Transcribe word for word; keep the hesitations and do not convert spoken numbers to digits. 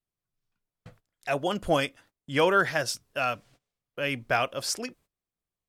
At one point, Yoder has uh, a bout of sleep